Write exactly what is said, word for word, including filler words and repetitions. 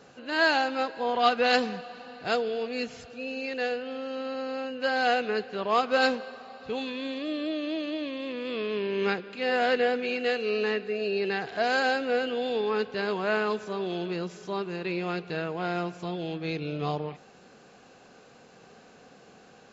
ذا مقربة أو مسكينا ذا متربة ثم كان من الذين آمنوا وتواصوا بالصبر وتواصوا بالمرحمة